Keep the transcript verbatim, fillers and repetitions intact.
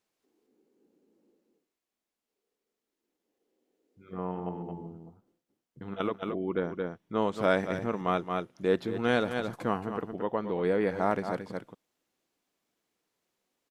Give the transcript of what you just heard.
No, es una locura. No, o sea, es, es normal. De hecho, es una de las cosas que más me preocupa cuando voy a viajar, es estar